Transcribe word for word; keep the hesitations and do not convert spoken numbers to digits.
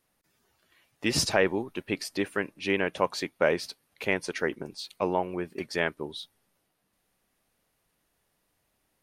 This table depicts different genotoxic-based cancer treatments, along with examples.